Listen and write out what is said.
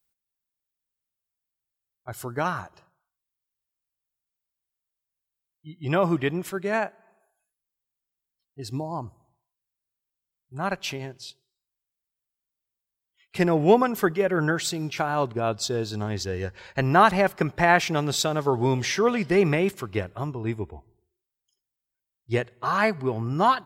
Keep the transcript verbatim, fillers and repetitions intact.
I forgot. You know who didn't forget? His mom. Not a chance. Can a woman forget her nursing child, God says in Isaiah, and not have compassion on the son of her womb? Surely they may forget. Unbelievable. Yet I will not